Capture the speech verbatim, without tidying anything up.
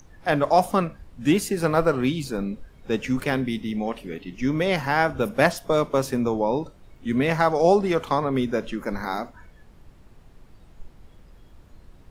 And often this is another reason that you can be demotivated. You may have the best purpose in the world. You may have all the autonomy that you can have.